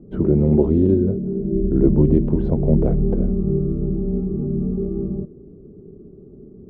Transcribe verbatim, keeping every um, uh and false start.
Sous le nombril, le bout des pouces en contact.